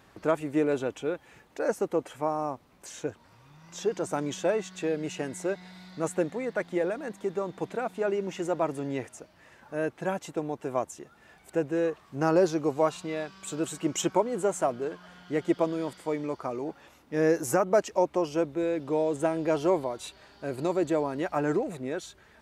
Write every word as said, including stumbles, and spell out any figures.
Potrafi wiele rzeczy. Często to trwa trzy, trzy czasami sześć miesięcy. Następuje taki element, kiedy on potrafi, ale jemu się za bardzo nie chce. Traci tą motywację. Wtedy należy go właśnie przede wszystkim przypomnieć zasady, jakie panują w Twoim lokalu, zadbać o to, żeby go zaangażować w nowe działania, ale również